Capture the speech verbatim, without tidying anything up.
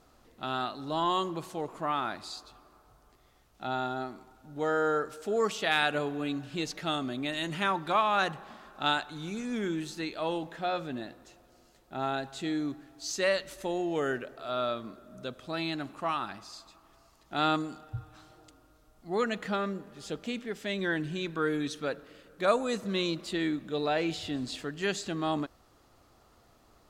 uh, long before Christ, uh, were foreshadowing his coming, and, and how God uh, used the Old Covenant uh, to set forward um, the plan of Christ. Um, we're going to come, so keep your finger in Hebrews, but go with me to Galatians for just a moment.